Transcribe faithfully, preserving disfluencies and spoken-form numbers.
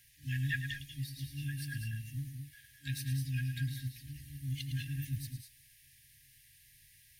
Mein Laptop ist zu heiß gelaufen, als du sagtest, nicht mehr helfen zu.